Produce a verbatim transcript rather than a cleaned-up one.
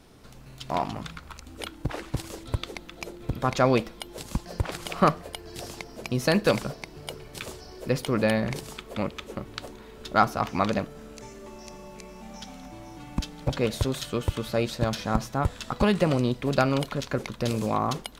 Oh, mă. După aceea uit. Ha. Mi se întâmplă. Destul de mult. Lasă, acum vedem. Ok, sus, sus, sus, aici să iau și asta. Acolo e demonitul, dar nu cred că îl putem lua.